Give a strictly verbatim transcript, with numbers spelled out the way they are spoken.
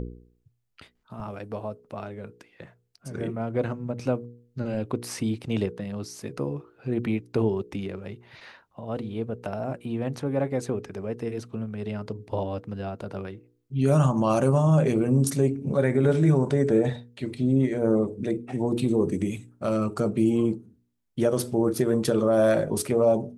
हाँ भाई, बहुत पार करती है। अगर सही। मैं अगर हम मतलब अ, कुछ सीख नहीं लेते हैं उससे तो रिपीट तो होती है भाई। और ये बता, इवेंट्स वगैरह कैसे होते थे भाई तेरे स्कूल में? मेरे यहाँ तो बहुत मज़ा आता था भाई। यार हमारे वहाँ इवेंट्स लाइक रेगुलरली होते ही थे, क्योंकि लाइक वो चीज़ होती थी, अ, कभी या तो स्पोर्ट्स इवेंट चल रहा है, उसके बाद